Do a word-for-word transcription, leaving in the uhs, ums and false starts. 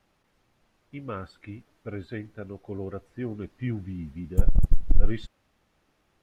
I maschi presentano colorazione più vivida rispetto